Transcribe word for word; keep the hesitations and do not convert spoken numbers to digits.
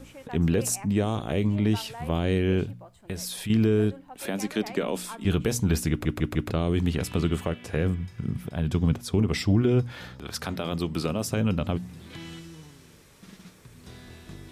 im letzten Jahr eigentlich, weil es viele Fernsehkritiker auf ihre Bestenliste gibt. Da habe ich mich erstmal so gefragt, hä, eine Dokumentation über Schule, was kann daran so besonders sein? Und dann habe ich